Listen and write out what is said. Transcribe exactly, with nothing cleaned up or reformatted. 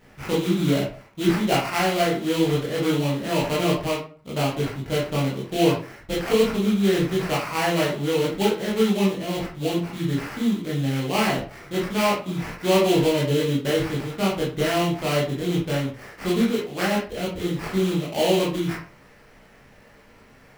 So yeah, we see the highlight reels of everyone else. I know I've talked about this and touched on it before, but social media is just a highlight reel. It's what everyone else wants you to see in their life. It's not the struggles on a daily basis. It's not the downsides of anything. So we get wrapped up in seeing all of these